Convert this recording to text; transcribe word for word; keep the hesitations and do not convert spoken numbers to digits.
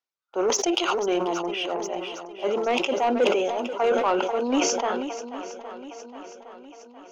درسته که خونه ما خوش است، ولی من که دم به دقیقه پای بالکن نیستم.